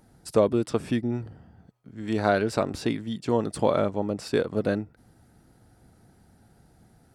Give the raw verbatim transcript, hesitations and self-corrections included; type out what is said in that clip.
stoppet trafikken. Vi har alle sammen set videoerne, tror jeg, hvor man ser, hvordan